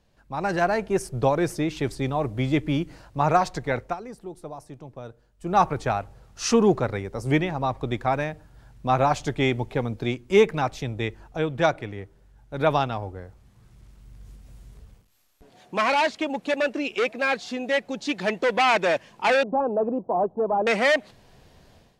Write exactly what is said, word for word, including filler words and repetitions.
माना जा रहा है कि इस दौरे से शिवसेना और बीजेपी महाराष्ट्र के अड़तालीस लोकसभा सीटों पर चुनाव प्रचार शुरू कर रही है। तस्वीरें हम आपको दिखा रहे हैं। महाराष्ट्र के मुख्यमंत्री एकनाथ शिंदे अयोध्या के लिए रवाना हो गए। महाराष्ट्र के मुख्यमंत्री एकनाथ शिंदे कुछ ही घंटों बाद अयोध्या नगरी पहुंचने वाले हैं।